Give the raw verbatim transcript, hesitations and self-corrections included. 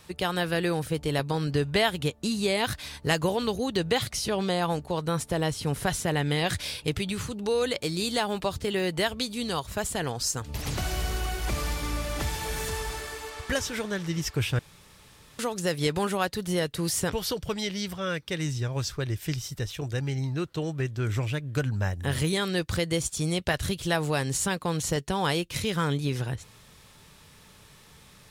Le carnavaleux ont fêté la bande de Bergues hier. La grande roue de Berck-sur-Mer en cours d'installation face à la mer. Et puis du football, Lille a remporté le derby du Nord face à Lens. Place au journal d'Élise Cochin. Bonjour Xavier, bonjour à toutes et à tous. Pour son premier livre, un Calaisien reçoit les félicitations d'Amélie Nothomb et de Jean-Jacques Goldman. Rien ne prédestinait Patrick Lavoine, cinquante-sept ans, à écrire un livre.